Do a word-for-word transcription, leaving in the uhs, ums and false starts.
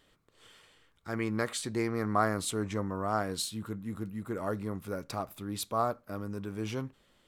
I mean, next to Damian Maya and Sergio Moraes, you could you could you could argue him for that top three spot um, in the division.